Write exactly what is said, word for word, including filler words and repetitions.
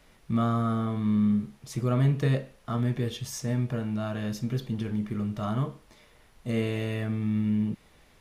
ma mh, sicuramente a me piace sempre andare, sempre spingermi più lontano e mh,